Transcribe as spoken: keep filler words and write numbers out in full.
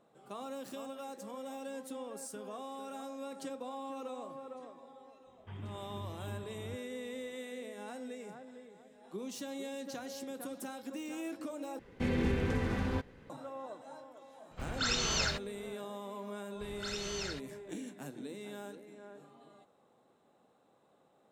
کار خلقت هنر تو صغارا و کبارا. علی علی گوشه چشم تو تقدیر کند. علی علی علی علی